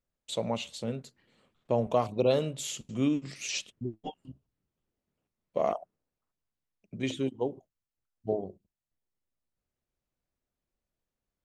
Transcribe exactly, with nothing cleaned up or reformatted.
versão mais recente. Pá, um carro grande, seguro, estiloso, pá, visto louco. Bom,